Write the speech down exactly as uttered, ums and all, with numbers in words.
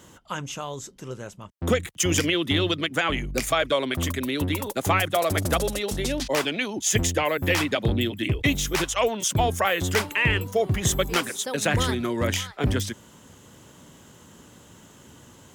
I'm Charles de Ledesma. Quick, choose a meal deal with McValue. The five dollar McChicken meal deal, the five dollar McDouble meal deal, or the new six dollar Daily Double meal deal. Each with its own small fries, drink, and four-piece McNuggets. So There's actually no rush. I'm just... a